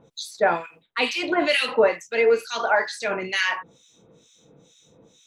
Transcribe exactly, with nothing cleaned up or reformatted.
Archstone. I did live in Oakwoods, but it was called Archstone, and that